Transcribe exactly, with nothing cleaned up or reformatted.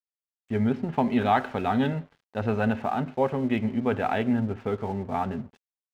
Wir müssen vom Irak verlangen, dass er seine Verantwortung gegenüber der eigenen Bevölkerung wahrnimmt.